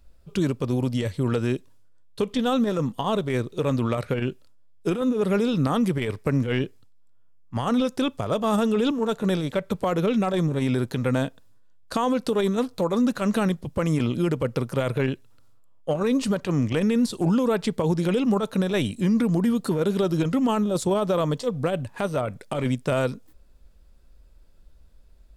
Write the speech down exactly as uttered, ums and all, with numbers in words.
தொற்று இருப்பது உறுதியாகியுள்ளது. தொற்றினால் மேலும் ஆறு பேர் இறந்துள்ளார்கள். இறந்தவர்களில் நான்கு பேர் பெண்கள். மாநிலத்தில் பல பாகங்களில் முடக்கநிலை கட்டுப்பாடுகள் நடைமுறையில் இருக்கின்றன. காவல்துறையினர் தொடர்ந்து கண்காணிப்பு பணியில் ஈடுபட்டிருக்கிறார்கள். ஆரஞ்ச் மற்றும் கிளென்னின்ஸ் உள்ளூராட்சி பகுதிகளில் முடக்கநிலை இன்று முடிவுக்கு வருகிறது என்று மாநில சுகாதார அமைச்சர் பிராட் ஹசார்ட் அறிவித்தார்.